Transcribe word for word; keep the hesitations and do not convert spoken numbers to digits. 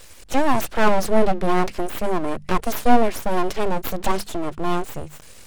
Jonas powers went beyond concealment at the SolarCell intended suggestion of Nancy's.